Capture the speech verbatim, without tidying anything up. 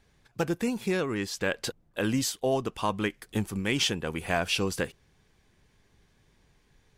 But the thing here is that at least all the public information that we have shows that